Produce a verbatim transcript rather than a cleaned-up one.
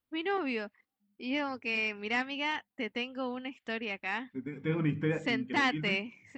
mi novio. Y yo como que, mira amiga, te tengo una historia acá. Te- te- Tengo una historia increíble. Sentate.